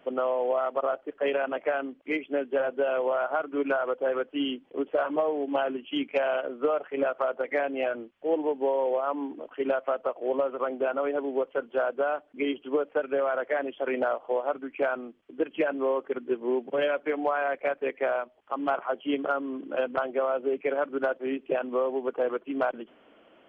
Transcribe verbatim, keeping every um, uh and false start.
وبراسي قيران كان جيش نجادة وهردو لا بتايبتي أسامة ومالكي كزور خلافات كان يعني قول ببو وهم خلافات قولات رنجدانا ويهبوا بوسر جادة جيش بوسر دوارا كان شرينا خو هردو كان درتيان بوكردبو بويا في موايا كاتيكا أمار حكيم أم بانقوازي كر هردو لا تريسيان بوبو بتايبتي مالكي